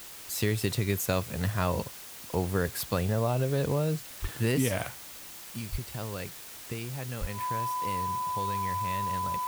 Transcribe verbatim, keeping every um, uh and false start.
serious it took itself and how over-explained a lot of it was. This, yeah, you could tell like they had no interest in holding your hand and like